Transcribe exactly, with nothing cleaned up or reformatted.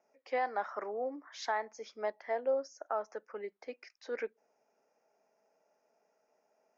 Nach der Rückkehr nach Rom scheint sich Metellus aus der Politik zurückzuziehen.